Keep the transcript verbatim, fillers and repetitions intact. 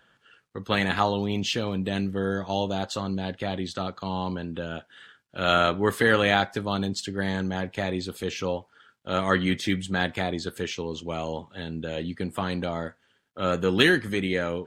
we're playing a Halloween show in Denver. All that's on mad caddies dot com, and uh, uh, we're fairly active on Instagram, Mad Caddies Official. Uh, our YouTube's Mad Caddies Official as well, and uh, you can find our uh, the lyric video